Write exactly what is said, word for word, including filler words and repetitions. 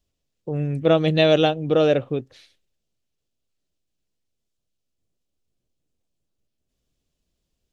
Un Promise Neverland Brotherhood.